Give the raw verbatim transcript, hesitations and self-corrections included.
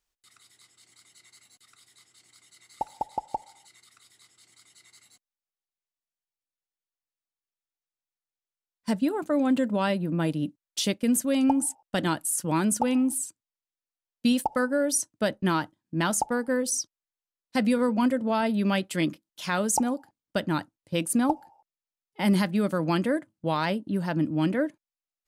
Have you ever wondered why you might eat chicken's wings, but not swan's wings? Beef burgers, but not mouse burgers? Have you ever wondered why you might drink cow's milk, but not pig's milk? And have you ever wondered why you haven't wondered?